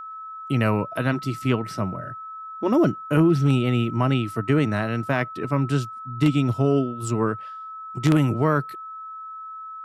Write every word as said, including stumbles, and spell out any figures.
you know, an empty field somewhere. Well, no one owes me any money for doing that. In fact, if I'm just digging holes or doing work,